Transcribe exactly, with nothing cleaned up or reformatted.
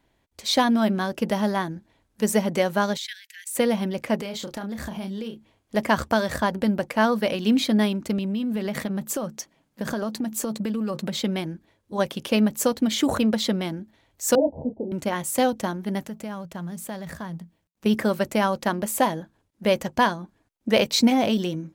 תשענו אמר כדהלן, וזה הדבר אשר אעשה להם לקדש אותם לכהן לי. לקח פר אחד בן בקר ואלים שניים תמימים ולחם מצות, וחלות מצות בלולות בשמן, ורקיקי מצות משוחים בשמן, סולת חיטים תעשה אותם ונתתיה אותם על סל אחד, והקרבתיה אותם בסל, ואת הפר, ואת שני האלים,